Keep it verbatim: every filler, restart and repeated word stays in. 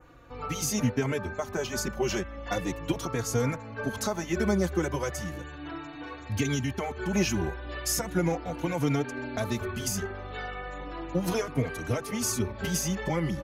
Busy lui permet de partager ses projets avec d'autres personnes pour travailler de manière collaborative. Gagnez du temps tous les jours, simplement en prenant vos notes avec Busy. Ouvrez un compte gratuit sur busy point me.